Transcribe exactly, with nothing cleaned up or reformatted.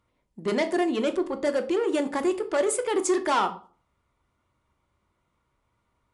தினகரன் இணைப்பு புத்தகத்தில் என் கதைக்கு பரிசு கிடைச்சிருக்கா?